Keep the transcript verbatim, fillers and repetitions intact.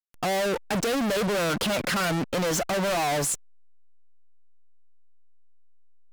oh, a day laborer can't come in his overalls